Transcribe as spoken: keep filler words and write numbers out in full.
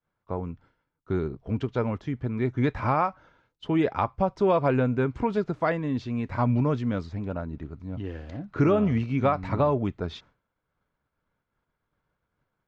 가까운 그 공적 자금을 투입했는데 그게 다 소위 아파트와 관련된 프로젝트 파이낸싱이 다 무너지면서 생겨난 일이거든요. 예. 그런 어. 위기가 음. 다가오고 있다.